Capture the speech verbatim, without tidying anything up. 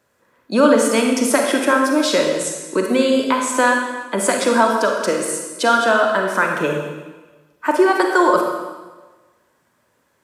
You're listening to Sexual Transmissions with me, Esther, and sexual health doctors, Jar Jar and Frankie. Have you ever thought of